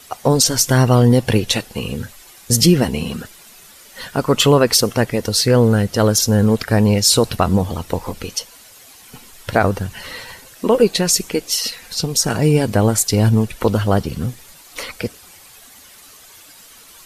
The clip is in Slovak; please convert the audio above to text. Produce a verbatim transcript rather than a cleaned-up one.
A on sa stával nepríčetným, zdiveným. Ako človek som takéto silné telesné nutkanie sotva mohla pochopiť. Pravda, boli časy, keď som sa aj ja dala stiahnuť pod hladinu. Keď...